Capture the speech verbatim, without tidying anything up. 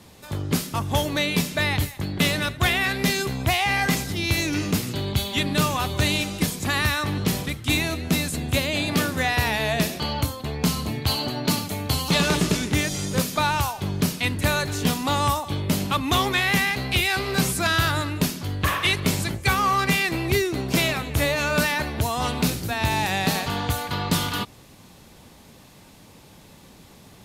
A homemade bat and a brand new pair of shoes. You know, I think it's time to give this game a ride. Just to hit the ball and touch them all. A moment in the sun. It's gone and you can't tell that one goodbye.